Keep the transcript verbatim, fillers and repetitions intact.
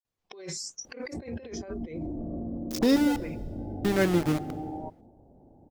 Pues creo que está interesante. Sí, sí, no hay ningún